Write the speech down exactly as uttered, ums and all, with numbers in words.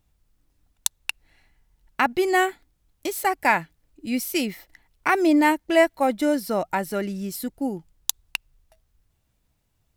Abina, Isaka, Yusif, Amina kple Kodzo zɔ azɔli yi suku.